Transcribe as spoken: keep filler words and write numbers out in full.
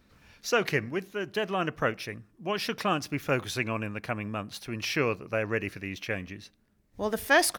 So, Kim, with the deadline approaching, what should clients be focusing on in the coming months to ensure that they're ready for these changes? Well, the first